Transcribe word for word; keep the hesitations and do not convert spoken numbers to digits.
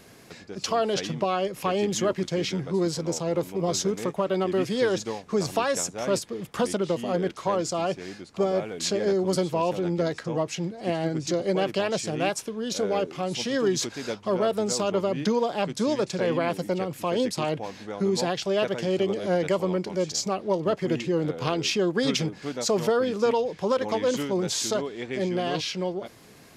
tarnished by Fahim's reputation, who is on the side of Massoud for quite a number of years, who is vice pres president of Hamid Karzai, but uh, was involved in uh, corruption and uh, in Afghanistan. That's the reason why Panshiris are rather on the side of Abdullah Abdullah today rather than on Fahim's side, who's actually advocating a government that's not well reputed here in the Panjshir region. So very little political influence uh, in national